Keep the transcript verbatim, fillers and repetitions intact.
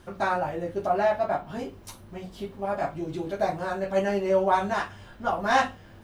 น้ำตาไหลเลยคือตอนแรกก็แบบเฮ้ยไม่คิดว่าแบบอยู่ๆจะแต่งงานเลยภายในเร็ววันน่ะนึกออกไหม